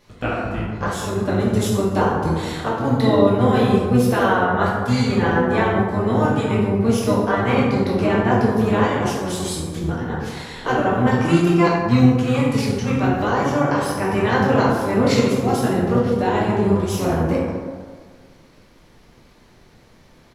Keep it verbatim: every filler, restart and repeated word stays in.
Assolutamente scontati. Appunto noi questa mattina andiamo con ordine con questo aneddoto che è andato virale la scorsa settimana. Allora, una critica di un cliente su TripAdvisor ha scatenato la feroce risposta del proprietario di un ristorante